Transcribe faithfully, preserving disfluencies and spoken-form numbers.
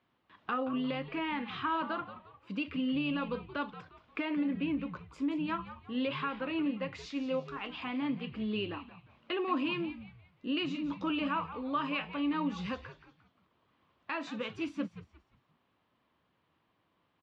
او لا كان حاضر في ديك الليله بالضبط، كان من بين دوك الثمانيه اللي حاضرين لداك الشيء اللي وقع الحنان ديك الليله. المهم اللي جيت نقول لها الله يعطينا وجهك، اش بعتي سب